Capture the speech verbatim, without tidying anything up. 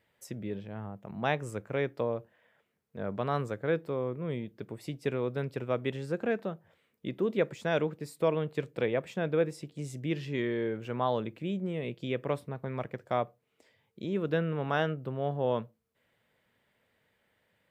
ці біржі. Ага, там Мекс закрито, Банан закрито, ну і типу всі тір один, тір два біржі закрито. І тут я починаю рухатись в сторону тір три. Я починаю дивитися якісь біржі вже мало ліквідні, які є просто на CoinMarketCap. І в один момент до мого